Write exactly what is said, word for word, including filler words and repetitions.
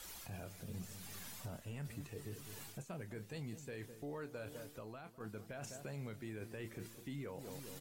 have been uh, amputated. That's not a good thing. You'd say for the, the leper, the best thing would be that they could feel